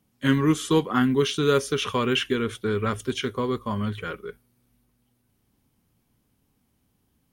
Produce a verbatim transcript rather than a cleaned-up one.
امروز صبح انگشت دستش خارش گرفته، رفته چکاپ کامل کرده.